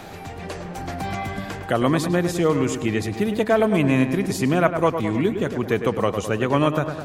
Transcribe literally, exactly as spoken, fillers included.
Καλό μεσημέρι σε όλους, κυρίες και κύριοι, και καλό μήνα. Είναι Τρίτη σήμερα, πρώτη Ιουλίου, και ακούτε το πρώτο στα γεγονότα